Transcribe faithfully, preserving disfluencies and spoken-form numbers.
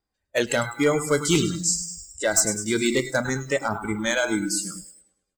El campeón fue Quilmes, que ascendió directamente a Primera División.